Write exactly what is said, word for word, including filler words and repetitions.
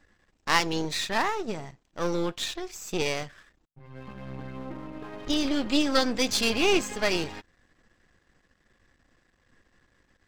а меньшая лучше всех. И любил он дочерей своих